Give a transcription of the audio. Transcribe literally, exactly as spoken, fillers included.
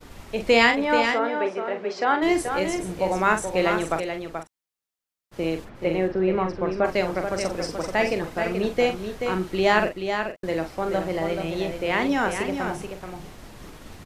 Este año, este año son veintitrés millones, es un poco más que el año pasado. Tuvimos, por suerte, un refuerzo presupuestal que nos permite ampliar de los fondos de la D N I este año, así que estamos